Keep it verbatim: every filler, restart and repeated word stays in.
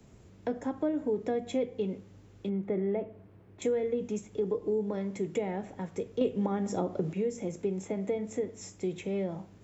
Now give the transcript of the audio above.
A couple who tortured an intellectually disabled woman to death after eight months of abuse has been sentenced to jail.